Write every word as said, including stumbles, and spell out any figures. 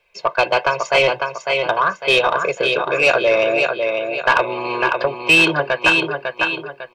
hoặc là data science, data science hóa thì họ sẽ sử dụng dữ liệu để tạo thông tin hoặc là tin hoặc là tin